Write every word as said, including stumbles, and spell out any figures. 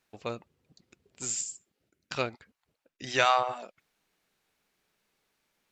Aber das ist krank. Ja,